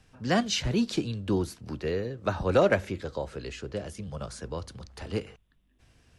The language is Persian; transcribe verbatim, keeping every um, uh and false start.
قبلا شریک این دزد بوده و حالا رفیق قافله شده از این مناسبات مطلعه.